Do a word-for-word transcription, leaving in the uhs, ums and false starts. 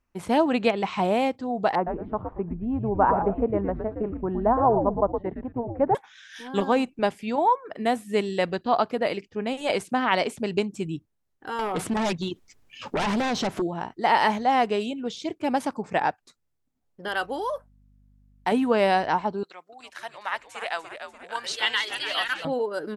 نساه ورجع لحياته وبقى ج شخص جديد وبقى بيحل المشاكل كلّها وضبّط شركته وكده، آه. لغاية ما في يوم نزّل بطاقة كده إلكترونية اسمها على اسم البنت دي، آه. اسمها جيت، وأهلها شافوها، لقى أهلها جايين له الشركة مسكوا في رقبته. ضربوه؟ أيوه، قعدوا يضربوه ويتخانقوا معاه كتير أوي، وهو مش يعني فاهم في عايزين إيه أصلًا. يعرفوا